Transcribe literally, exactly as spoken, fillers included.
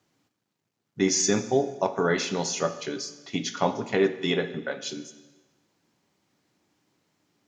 These simple operational structures teach complicated theatre conventions.